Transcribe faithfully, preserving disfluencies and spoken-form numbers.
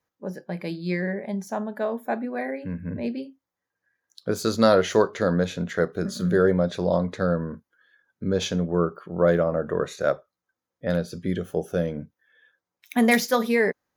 was it like a year and some ago, February, mm-hmm. maybe? This is not a short-term mission trip. It's mm-hmm. very much a long-term mission work right on our doorstep. And it's a beautiful thing. And they're still here.